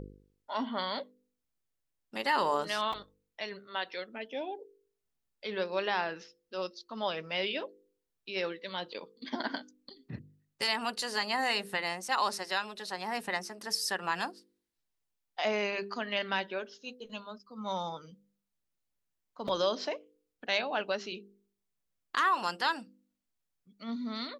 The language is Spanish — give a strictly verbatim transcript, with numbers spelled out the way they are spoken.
Ajá. Mira vos. Uno, el mayor mayor, y luego las dos como de medio, y de últimas yo. ¿Tenés muchos años de diferencia? ¿O se llevan muchos años de diferencia entre sus hermanos? Eh, con el mayor sí tenemos como, como doce, creo, algo así. Ah, un montón. Ujú.